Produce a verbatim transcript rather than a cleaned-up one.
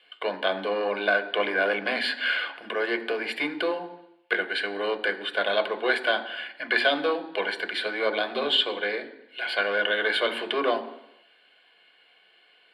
contando la actualidad del mes. Un proyecto distinto, pero que seguro te gustará la propuesta, empezando por este episodio hablando sobre la saga de Regreso al Futuro.